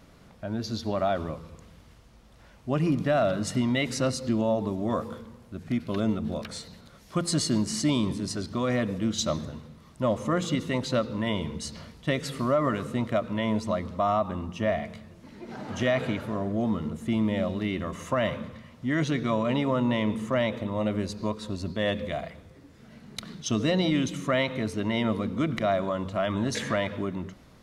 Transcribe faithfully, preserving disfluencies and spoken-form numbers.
And this is what I wrote. What he does, he makes us do all the work, the people in the books. Puts us in scenes and says, go ahead and do something. No, first he thinks up names. Takes forever to think up names like Bob and Jack. Jackie for a woman, the female lead, or Frank. Years ago, anyone named Frank in one of his books was a bad guy. So then he used Frank as the name of a good guy one time, and this Frank wouldn't